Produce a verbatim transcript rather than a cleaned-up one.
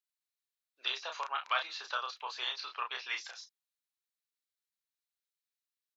De esta forma, varios estados poseen sus propias listas.